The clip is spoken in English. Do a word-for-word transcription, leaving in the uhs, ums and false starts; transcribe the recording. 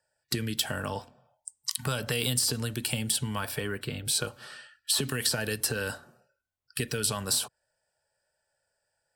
Doom Eternal, but they instantly became some of my favorite games. So super excited to get those on the Switch.